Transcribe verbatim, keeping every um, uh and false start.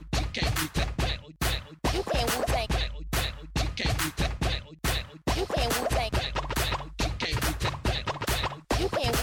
you can't Wu-Tang, you can't Wu-Tang, you can't Wu-Tang, you can't Wu-Tang, you can't Wu-Tang, you can't